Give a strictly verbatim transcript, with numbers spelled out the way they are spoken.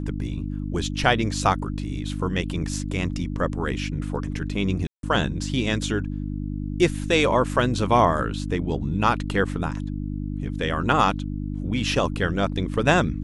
Thebe was chiding Socrates for making scanty preparation for entertaining his friends, he answered, "If they are friends of ours, they will not care for that. If they are not, we shall care nothing for them."